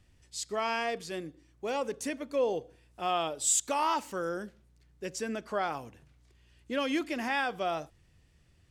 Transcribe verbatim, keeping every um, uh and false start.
scribes and, well, the typical uh, scoffer that's in the crowd. You know, you can have uh,